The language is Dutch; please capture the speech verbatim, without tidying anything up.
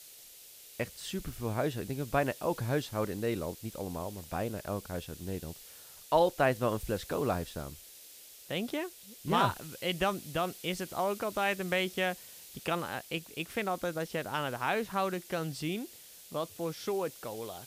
echt super veel huishouden. Ik denk dat bijna elk huishouden in Nederland, niet allemaal, maar bijna elk huishouden in Nederland, altijd wel een fles cola heeft staan. Denk je? Ja. Maar dan, dan is het ook altijd een beetje... Je kan, uh, ik, ik vind altijd dat je het aan het huishouden kan zien wat voor soort cola